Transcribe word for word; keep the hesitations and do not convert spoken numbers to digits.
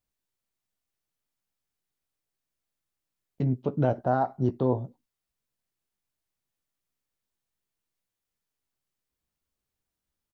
Input data gitu.